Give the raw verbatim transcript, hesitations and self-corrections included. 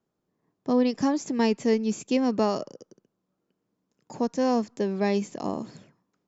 but when it comes to my turn you skim about quarter of the rice off